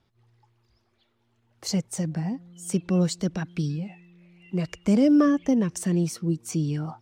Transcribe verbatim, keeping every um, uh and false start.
Před sebe si položte papír, na kterém máte napsaný svůj cíl.